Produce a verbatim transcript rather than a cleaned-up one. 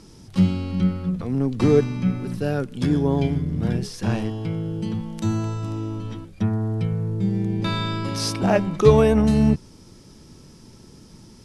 I'm no good without you on my side. It's like going